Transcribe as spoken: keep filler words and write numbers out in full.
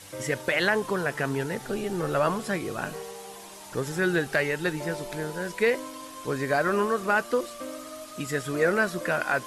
y se pelan con la camioneta. Oye, nos la vamos a llevar. Entonces el del taller le dice a su cliente, ¿sabes qué? Pues llegaron unos vatos y se subieron a su, a